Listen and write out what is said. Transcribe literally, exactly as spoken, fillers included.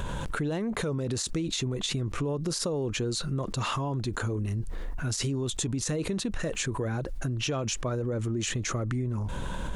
Krylenko made a speech in which he implored the soldiers not to harm Dukhonin, as he was to be taken to Petrograd and judged by the Revolutionary Tribunal.